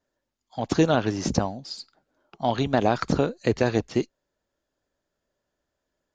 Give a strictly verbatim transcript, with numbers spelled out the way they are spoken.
Entré dans la Résistance, Henri Malartre est arrêté.